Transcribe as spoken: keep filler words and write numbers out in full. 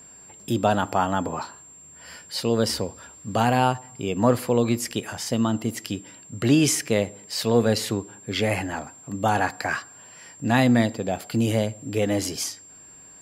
iba na Pána Boha. Sloveso bara je morfologicky a semanticky blízke slovesu žehnal, baraka. Najmä teda v knihe Genesis.